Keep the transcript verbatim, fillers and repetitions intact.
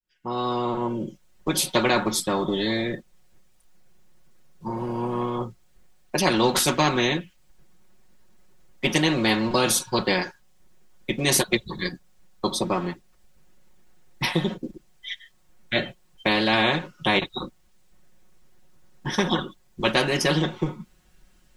अम, कुछ तगड़ा पूछता हूँ तुझे। अम, अच्छा, लोकसभा में कितने मेंबर्स होते हैं? कितने सदस्य होते हैं लोकसभा में? पहला है ढाई सौ। बता दे चल।